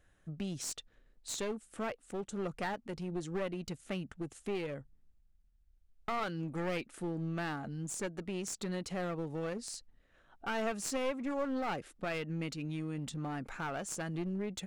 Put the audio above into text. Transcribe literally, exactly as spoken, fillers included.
beast, so frightful to look at that he was ready to faint with fear. "Ungrateful man," said the beast in a terrible voice, "I have saved your life by admitting you into my palace, and in return